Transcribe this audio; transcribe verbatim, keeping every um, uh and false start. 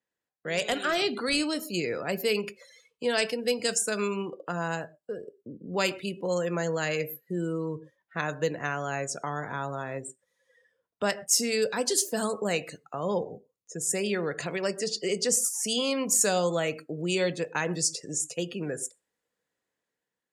right? And I agree with you. I think, you know, I can think of some uh, white people in my life who have been allies, are allies. But to, I just felt like, oh, to say you're recovering, like just, it just seemed so like we are, I'm just, just taking this